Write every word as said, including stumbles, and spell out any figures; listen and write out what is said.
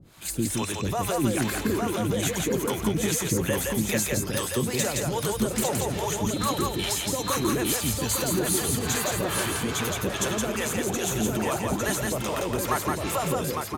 Spotify jest lepszym gestem do zdobycia złotych platform. To królewski system. Smak, smak, smak.